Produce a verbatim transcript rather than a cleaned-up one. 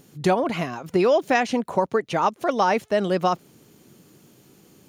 Don't have the old-fashioned corporate job for life, then live off